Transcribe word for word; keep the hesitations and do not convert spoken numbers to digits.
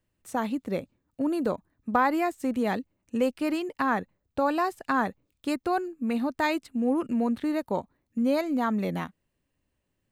ᱥᱟᱹᱦᱤᱛ ᱨᱮ ᱩᱱᱤ ᱫᱚ ᱵᱟᱨᱭᱟ ᱥᱤᱨᱤᱭᱟᱞ, ᱞᱮᱠᱮᱨᱤᱱ ᱟᱨ ᱛᱚᱞᱟᱥ ᱟᱨ ᱠᱮᱛᱚᱱ ᱢᱮᱦᱛᱟᱭᱤᱡᱽ ᱢᱩᱲᱩᱫ ᱢᱚᱱᱛᱨᱤ ᱨᱮᱠᱚ ᱧᱮᱞ ᱧᱟᱢ ᱞᱮᱱᱟ ᱾